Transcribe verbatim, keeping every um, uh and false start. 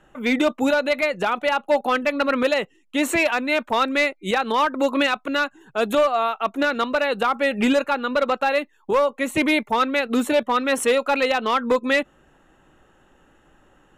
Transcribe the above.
Video पूरा देखें, जहां पे आपको कांटेक्ट नंबर मिले किसी अन्य फोन में या नोटबुक में अपना जो अपना नंबर है, जहां पे डीलर का नंबर बता रहे वो किसी भी फोन में दूसरे फोन में सेव कर ले या नोटबुक में।